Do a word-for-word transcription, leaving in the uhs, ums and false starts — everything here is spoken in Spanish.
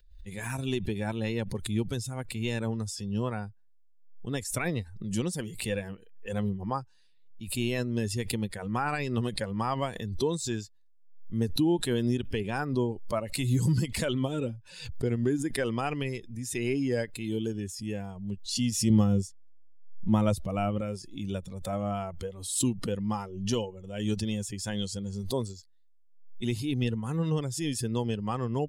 pegarle y pegarle a ella porque yo pensaba que ella era una señora, una extraña. Yo no sabía que era, era mi mamá y que ella me decía que me calmara y no me calmaba. Entonces me tuvo que venir pegando para que yo me calmara. Pero en vez de calmarme, dice ella que yo le decía muchísimas malas palabras y la trataba pero súper mal. Yo, ¿verdad? Yo tenía seis años en ese entonces. Y le dije, ¿mi hermano no era así? Dice, no, mi hermano no,